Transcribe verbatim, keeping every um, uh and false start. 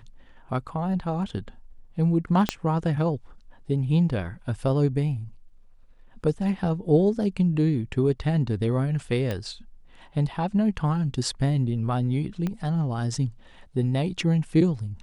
are kind-hearted and would much rather help than hinder a fellow being, but they have all they can do to attend to their own affairs, and have no time to spend in minutely analyzing the nature and feeling